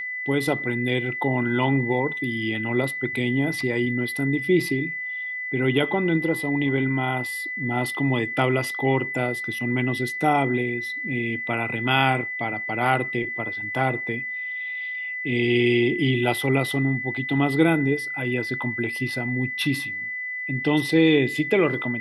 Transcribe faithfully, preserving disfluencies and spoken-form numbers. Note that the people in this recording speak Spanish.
Puedes aprender con longboard y en olas pequeñas y ahí no es tan difícil, pero ya cuando entras a un nivel más, más como de tablas cortas, que son menos estables, eh, para remar, para pararte, para sentarte, eh, y las olas son un poquito más grandes, ahí ya se complejiza muchísimo. Entonces, sí te lo recomiendo.